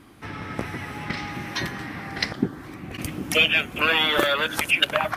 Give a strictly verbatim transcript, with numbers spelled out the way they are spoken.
Agent three, uh, let's get you back